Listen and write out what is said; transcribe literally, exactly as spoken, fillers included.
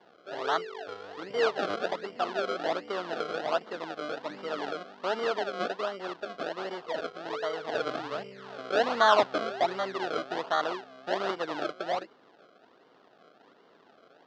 சொல்லலாம். இந்திய காலகட்டத்தில் பல்வேறு மருத்துவ முறைகள் வளர்ச்சியடைந்து கொண்டிருக்கும் சூழலிலும் ஹோமியோபதி மருத்துவங்களுக்கும் பல்வேறு சிறப்பு தகவல்கள் விரும்ப தேனி மாவட்டம் தன்வந்திரி வைத்தியசாலை ஹோமியோபதி மருத்துவர்